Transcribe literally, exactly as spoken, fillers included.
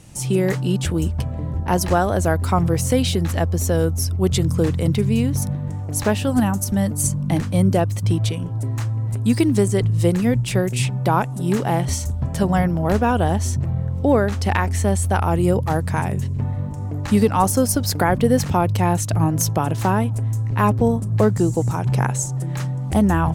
here each week, as well as our Conversations episodes, which include interviews, special announcements, and in-depth teaching. You can visit vineyard church dot U S to learn more about us or to access the audio archive. You can also subscribe to this podcast on Spotify, Apple, or Google Podcasts. And now,